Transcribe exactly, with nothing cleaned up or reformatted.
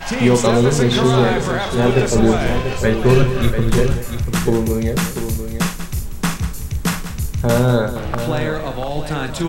Yok anladın mı? Şimdi nerede kalıyorsun? Belki orada yıkılacak. Bulunduğun yer. Bulunduğun yer. Ha. Player of all time.